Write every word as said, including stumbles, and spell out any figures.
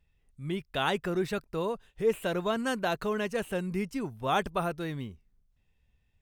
मी काय करू शकतो हे सर्वांना दाखवण्याच्या संधीची वाट पाहतोय मी.